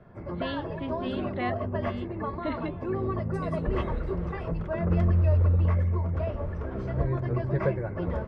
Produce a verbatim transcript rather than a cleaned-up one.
Sí, sí, sí, creo que sí. Estoy esperando.